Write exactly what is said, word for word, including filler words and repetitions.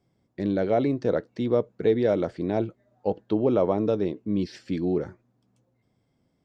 En la gala interactiva previa a la final, obtuvo la banda de Miss Figura.